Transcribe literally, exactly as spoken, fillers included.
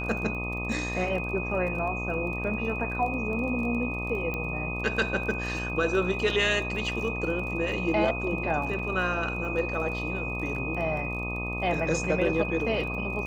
É, porque eu falei, nossa, o Trump já tá causando no mundo inteiro, né? Mas eu vi que ele é crítico do Trump, né? E ele é, atuou então, muito tempo na, na América Latina, no Peru. É, é mas a primeiro quando você, quando